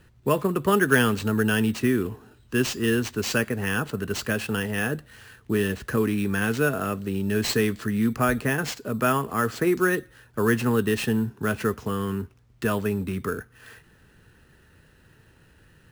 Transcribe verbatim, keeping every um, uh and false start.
Welcome to Plundergrounds number ninety-two. This is the second half of the discussion I had with Cody Mazza of the No Save For You podcast about our favorite original edition retro clone, Delving Deeper.